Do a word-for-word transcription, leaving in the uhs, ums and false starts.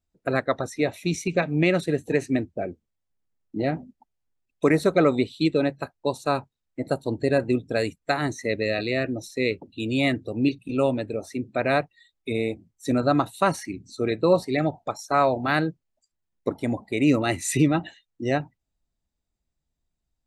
a la capacidad física menos el estrés mental, ¿ya? Por eso que a los viejitos en estas cosas, en estas tonteras de ultradistancia, de pedalear, no sé, quinientos, mil kilómetros sin parar, eh, se nos da más fácil, sobre todo si le hemos pasado mal, porque hemos querido más encima, ¿ya?